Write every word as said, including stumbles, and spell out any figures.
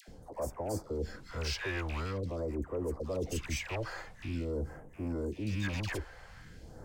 en vacances, euh, chez les joueurs, dans la école, dans la construction, une, une, une dynamique